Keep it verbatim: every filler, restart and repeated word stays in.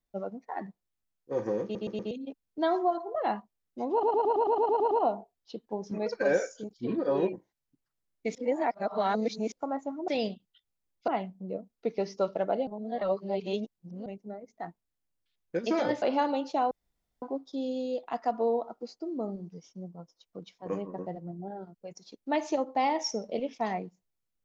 tô bagunçada. Uhum. E não vou arrumar. Não vou, vou, vou, vou, vou. Tipo, se meu esposo é, se sentir precisar, eu vou lá, mas nisso começa a arrumar. Sim, vai, entendeu? Porque eu estou trabalhando, né? Eu ganhei, no momento não está. Exato. Então, foi realmente algo que acabou acostumando esse negócio, tipo, de fazer uhum. café da manhã, coisa do tipo. Mas se eu peço, ele faz.